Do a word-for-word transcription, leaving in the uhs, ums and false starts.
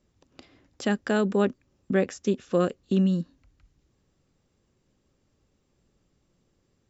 Chaka bought Breadsticks for Emil